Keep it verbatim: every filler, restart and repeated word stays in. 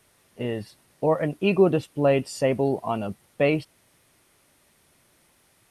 is, or an eagle-displayed sable on a base.